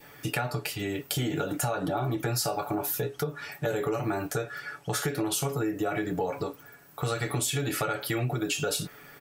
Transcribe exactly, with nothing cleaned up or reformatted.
Peccato che chi dall'Italia mi pensava con affetto e regolarmente, ho scritto una sorta di diario di bordo, cosa che consiglio di fare a chiunque decidesse